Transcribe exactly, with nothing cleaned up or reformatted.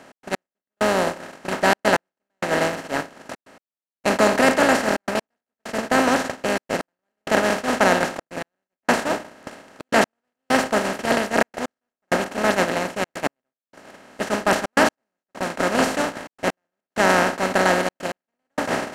vital de la violencia. En concreto, las herramientas que presentamos es el intervención para los coordinadores de caso y las medidas provinciales de recursos para víctimas de violencia de género. Es un paso más en nuestro compromiso en la lucha contra la violencia de género